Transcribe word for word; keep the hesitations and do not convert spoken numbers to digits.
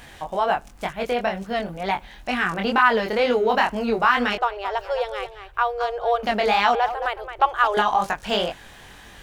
เพราะว่าแบบอยากให้เต้ไปเป็นเพื่อนหนูนี่แหละไปหามาที่บ้านเลยจะได้รู้ว่าแบบมึงอยู่บ้านไหมตอนนี้แล้วคือยังไงเอาเงินโอนกันไปแล้วแล้วทำไมต้องเอาเราออกจากเพจ